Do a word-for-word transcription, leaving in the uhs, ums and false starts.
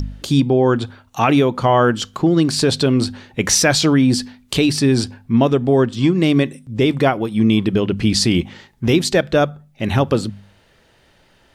keyboards, audio cards, cooling systems, accessories, cases, motherboards, you name it, they've got what you need to build a P C. They've stepped up and helped us